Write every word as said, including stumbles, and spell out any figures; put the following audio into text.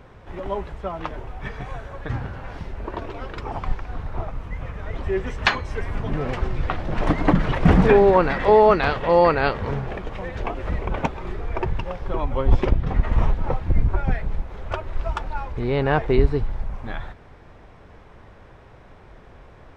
You got loads of time here. So you just touch this one. Yeah. Oh no, oh no, oh no. Come on, boys. He ain't happy, is he? Nah.